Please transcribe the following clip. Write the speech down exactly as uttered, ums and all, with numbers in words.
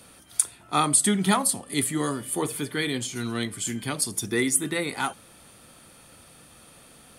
Um, student council. If you are fourth or fifth grade interested in running for student council, today's the day. Out